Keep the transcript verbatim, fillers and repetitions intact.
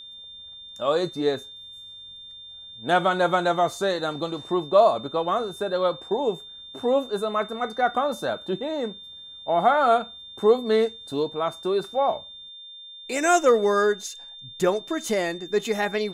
or atheists never, never, never said, I'm going to prove God. Because once they said they were proof, proof is a mathematical concept. To him or her, prove me two plus two is four. In other words, don't pretend that you have any